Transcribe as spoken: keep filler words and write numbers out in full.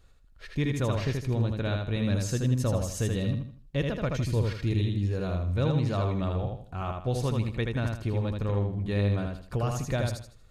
štyri celé šesť kilometra, priemer sedem celé sedem. Etapa číslo štyri vyzerá veľmi zaujímavo a posledných pätnásť kilometrov bude mať klasikárske